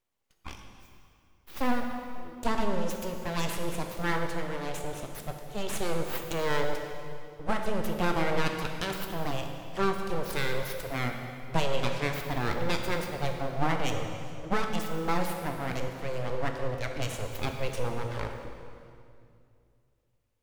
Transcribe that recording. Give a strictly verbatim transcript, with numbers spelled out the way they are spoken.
So, getting these deeper relationships, long-term relationships with patients, and working together not to escalate often sounds to where they need a hospital. I mean, that sounds really rewarding. What is most rewarding for you in working with your patients at Regional One Health?